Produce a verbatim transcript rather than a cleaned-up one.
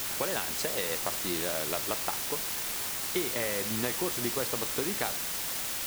con le lance e partì l'attacco. E eh, nel corso di questa battuta di carta